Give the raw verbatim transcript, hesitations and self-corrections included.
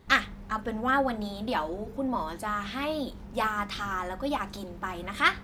อ่ะเอาเป็นว่าวันนี้เดี๋ยวคุณหมอจะให้ยาทานแล้วก็ยากินไปนะคะ